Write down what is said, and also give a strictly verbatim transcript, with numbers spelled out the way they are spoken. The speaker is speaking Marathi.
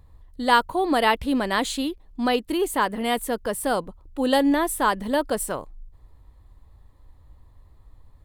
लाखो मराठी मनाशी मैत्री साधण्याच कसब पुलंना साधलं कसं